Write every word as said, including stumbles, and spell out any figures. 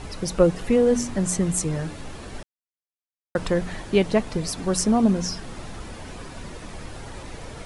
It was both fearless and sincere. The adjectives were synonymous.